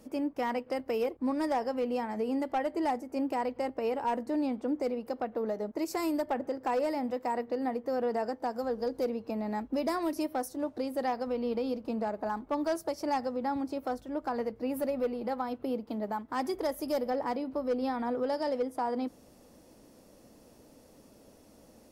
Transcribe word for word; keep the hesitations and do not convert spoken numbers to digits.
அஜித்தின் கேரக்டர் பெயர் முன்னதாக வெளியானது. இந்த படத்தில் அஜித்தின் கேரக்டர் பெயர் அர்ஜுன் என்றும் தெரிவிக்கப்பட்டுள்ளது. த்ரிஷா இந்த படத்தில் கயல் என்ற கேரக்டரில் நடித்து வருவதாக தகவல்கள் தெரிவிக்கின்றன. விடாமுயற்சியை ஃபர்ஸ்ட் லுக் ட்ரீசராக வெளியிட இருக்கின்றார்களாம். பொங்கல் ஸ்பெஷலாக விடாமுயற்சியை ஃபர்ஸ்ட் லுக் அல்லது ட்ரீசரை வெளியிட வாய்ப்பு இருக்கின்றதாம். அஜித் ரசிகர்கள் அறிவிப்பு வெளியானால் உலக அளவில் சாதனை